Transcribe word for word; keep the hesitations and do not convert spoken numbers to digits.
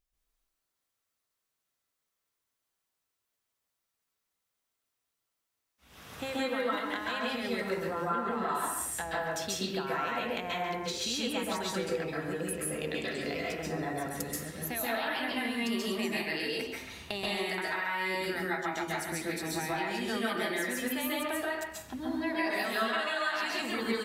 Hey everyone, I am here with Robin Ross of T V Guide, and she is actually doing a really exciting interview today. So I'm interviewing Jamie Van Der Beek, and I grew up watching Desperate Housewives, which is why I usually don't get nervous with things, but I'm a little nervous. She's really